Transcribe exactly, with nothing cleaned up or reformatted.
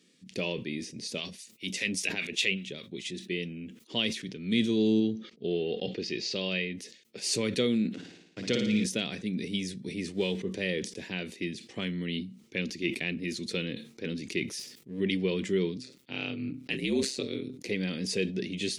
derbies and stuff, he tends to have a change-up, which has been high through the middle or opposite side. So I don't... I don't think it's that. I think that he's he's well prepared to have his primary penalty kick and his alternate penalty kicks really well drilled. Um, and he also came out and said that he just